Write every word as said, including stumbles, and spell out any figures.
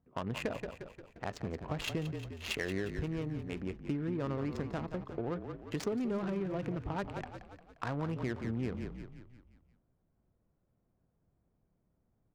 on the show. Ask me a question, share your opinion, maybe a theory on a recent topic, or just let me know how you're liking the podcast. I want to hear from you.